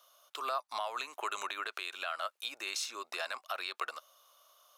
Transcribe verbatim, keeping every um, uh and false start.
ത്തുള്ള മൗളിംഗ് കൊടുമുടിയുടെ പേരിലാണ് ഈ ദേശീയോദ്യാനം അറിയപ്പെടുന്നത്.